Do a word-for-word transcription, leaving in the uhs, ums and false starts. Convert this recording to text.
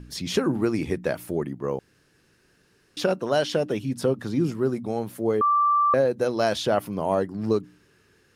So he should have really hit that forty, bro. Shot the last shot that he took because he was really going for it. That, that last shot from the arc looked